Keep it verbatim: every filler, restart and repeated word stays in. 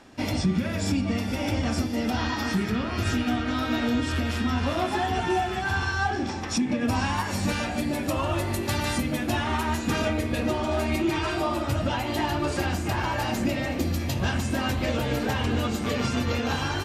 Si te quedas, ¿dónde vas? Si no, si no, no me busques más. Vamos a pelear. Si te vas, yo también me voy. Si me das, yo también me voy. Mi amor, bailamos hasta las diez, hasta que duelan los pies. Si te vas.